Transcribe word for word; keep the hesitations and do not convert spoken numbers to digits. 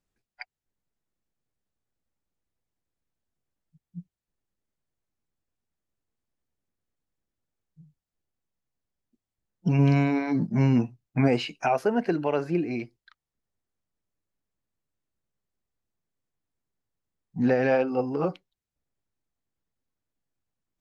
مم، مم. ماشي، عاصمة البرازيل ايه؟ لا اله الا الله.